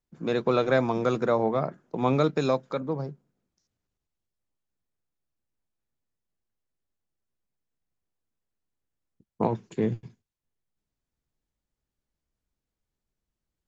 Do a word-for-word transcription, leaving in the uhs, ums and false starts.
मेरे को लग रहा है मंगल ग्रह होगा, तो मंगल पे लॉक कर दो भाई। ओके।